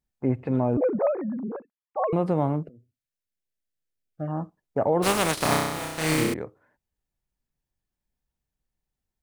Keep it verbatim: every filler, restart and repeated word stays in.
ihtimal. Anladım, anladım. Hı hı. Ya, orada da mesela şey geliyor.